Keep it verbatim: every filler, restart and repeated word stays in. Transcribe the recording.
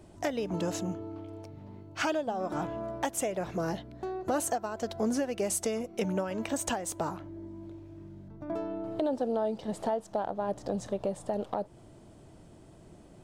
erleben dürfen. Hallo Laura, erzähl doch mal, was erwartet unsere Gäste im neuen Kristallspa? In unserem neuen Kristallspa erwartet unsere Gäste ein Ort